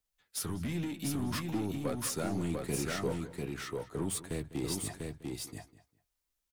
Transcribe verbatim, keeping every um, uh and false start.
Срубили ивушку под самый корешок. Русская песня.